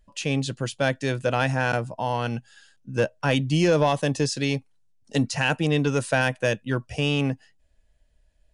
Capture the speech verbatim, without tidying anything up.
changed the perspective that I have on the idea of authenticity and tapping into the fact that your pain